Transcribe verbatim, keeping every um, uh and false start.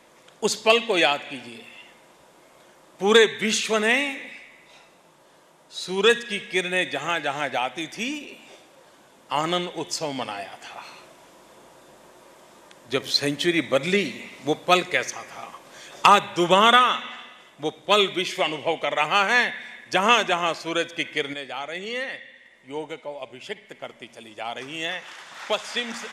उस पल को याद कीजिए, पूरे विश्व ने सूरज की किरणें जहां जहां जाती थी आनंद उत्सव मनाया था। जब सेंचुरी बदली वो पल कैसा था, आज दोबारा वो पल विश्व अनुभव कर रहा है। जहां जहां सूरज की किरणें जा रही हैं, योग को अभिषिक्त करती चली जा रही हैं। पश्चिम से